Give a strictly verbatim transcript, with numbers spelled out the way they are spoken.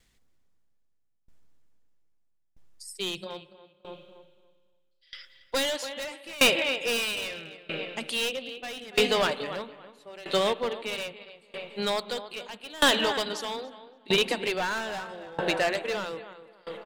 Sí, como, bueno, si ves que eh, aquí en este país he visto varios, ¿no? Sobre todo porque noto que aquí la- lo, cuando son clínicas privadas o hospitales privados,